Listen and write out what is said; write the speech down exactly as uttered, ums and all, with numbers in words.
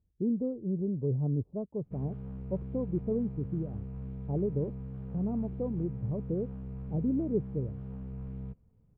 ᱤᱧ ᱫᱚ ᱤᱧᱨᱮᱱ ᱵᱚᱭᱦᱟ ᱢᱤᱥᱨᱟ ᱠᱚ ᱥᱟᱶ ᱚᱠᱛᱚ ᱵᱤᱛᱟᱹᱣᱤᱧ ᱠᱩᱥᱤᱭᱟᱜᱼᱟ᱾ ᱟᱞᱮ ᱫᱚ ᱥᱟᱱᱟᱢ ᱚᱠᱛᱚ ᱢᱤᱫ ᱫᱷᱟᱣᱛᱮ ᱟᱹᱰᱤᱞᱮ ᱨᱟᱹᱥᱠᱟᱹᱭᱟ।